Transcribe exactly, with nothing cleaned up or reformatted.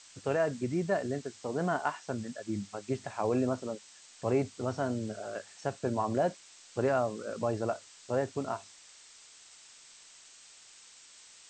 الطريقه الجديده اللي انت تستخدمها احسن من القديم، ما تجيش تحول لي مثلا طريقه مثلا آه، حساب في المعاملات طريقه بايظه، لا طريقه تكون احسن.